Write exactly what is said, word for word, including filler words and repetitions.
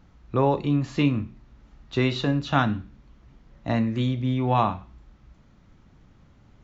Low Ing Sing, Jason Chan and Lee Bee Wah.